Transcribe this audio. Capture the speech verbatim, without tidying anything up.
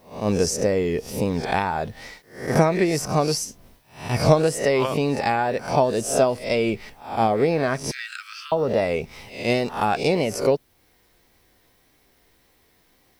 Columbus Day themed ad. The company's Columbus, Columbus Day themed ad called itself a uh, reenactment of a holiday, and uh, in its goal